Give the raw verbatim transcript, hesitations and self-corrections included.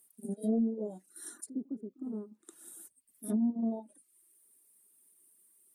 おー、そっかそっか。おー、